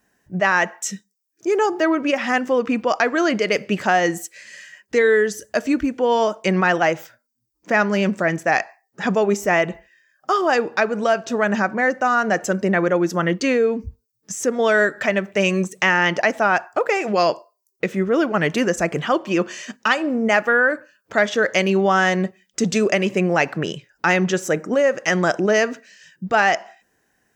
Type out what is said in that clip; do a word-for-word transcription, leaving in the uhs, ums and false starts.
that, you know, there would be a handful of people. I really did it because there's a few people in my life, family and friends, that have always said, oh, I, I would love to run a half marathon. That's something I would always want to do. Similar kind of things. And I thought, okay, well, if you really want to do this, I can help you. I never pressure anyone to do anything like me. I am just like, live and let live. But